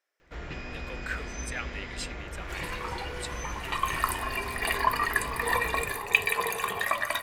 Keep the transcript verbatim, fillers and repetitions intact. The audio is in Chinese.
能够克服这样的一个心理障碍。